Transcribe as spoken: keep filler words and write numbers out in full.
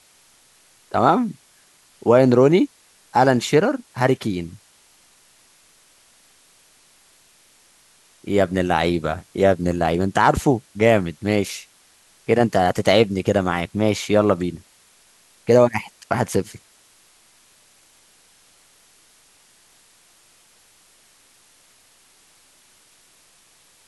تمام. واين روني، الان شيرر، هاري كين. يا ابن اللعيبه يا ابن اللعيبه، انت عارفه جامد. ماشي كده، انت هتتعبني كده معاك. ماشي يلا بينا. كده واحد واحد صفر.